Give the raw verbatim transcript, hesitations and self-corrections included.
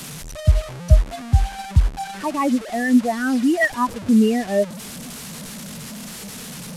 Hi guys, it's Erin Brown. We are at the premiere of